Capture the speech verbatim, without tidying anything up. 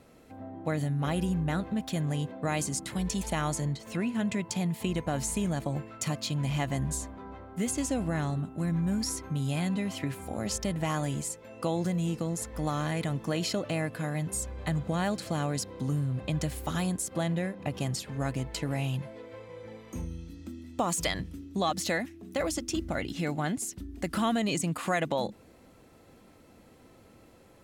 Where the mighty Mount McKinley rises twenty thousand three hundred ten feet above sea level, touching the heavens. This is a realm where moose meander through forested valleys, golden eagles glide on glacial air currents, and wildflowers bloom in defiant splendor against rugged terrain. Boston. Lobster. There was a tea party here once. The Common is incredible.